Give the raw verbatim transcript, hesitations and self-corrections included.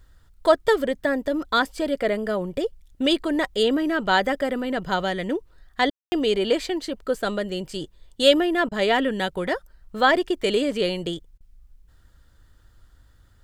కొత్త వృత్తాంతం ఆశ్చర్యకరంగా ఉంటే, మీకున్న ఏమైనా బాధాకరమైన భావాలను, అలాగే మీ రిలేషన్షిప్ కు సంబంధించి ఏమైనా భయాలున్నా కూడా వారికి తెలియజేయండి.